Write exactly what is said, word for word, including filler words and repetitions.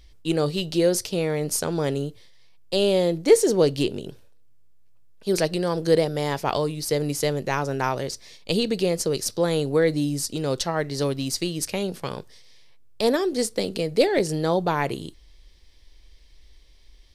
You know, he gives Karen some money. And this is what get me. He was like, you know, I'm good at math. I owe you seventy-seven thousand dollars. And he began to explain where these, you know, charges or these fees came from. And I'm just thinking, there is nobody